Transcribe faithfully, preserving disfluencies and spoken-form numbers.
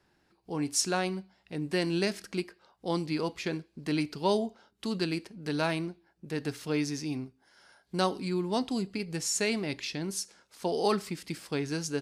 on its line and then left click on the option delete row to delete the line that the phrase is in. Now you will want to repeat the same actions for all fifty phrases that